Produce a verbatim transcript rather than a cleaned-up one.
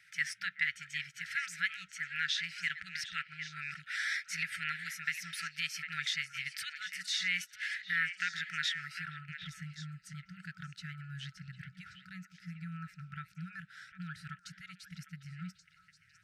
сто пять и девять эф эм. Звоните в наши эфиры по бесплатному номеру телефона восемь восемьсот десять ноль шесть девятьсот двадцать шесть. Также к нашему эфиру могут присоединиться не только крымчане, но и жители других украинских регионов, набрав номер ноль сорок четыре четыреста девяносто.